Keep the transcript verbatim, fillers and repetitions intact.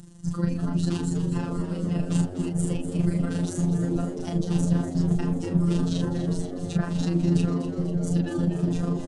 Great options in power windows with safety reverse, remote engine start, active lead shutters, traction control, stability control.